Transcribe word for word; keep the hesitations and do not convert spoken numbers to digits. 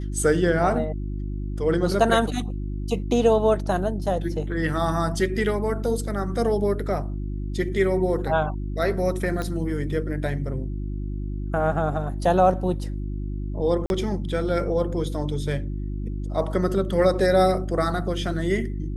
सही है यार। थोड़ी उसका मतलब नाम टेक- शायद चिट्टी रोबोट था ना शायद से। चिट्टी, हाँ हाँ, चिट्टी रोबोट तो उसका नाम था रोबोट का। चिट्टी रोबोट। हाँ भाई बहुत फेमस मूवी हुई थी अपने टाइम पर वो। हाँ हाँ हाँ, चल और पूछ। और पूछूं, चल और पूछता हूँ तुझसे। अब का मतलब थोड़ा तेरा पुराना क्वेश्चन है ये।